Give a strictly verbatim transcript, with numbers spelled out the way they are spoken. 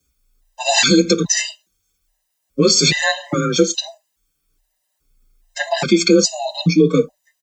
اللي انت كنت فيه. بص في انا شفت خفيف كده اسمه لوك اب،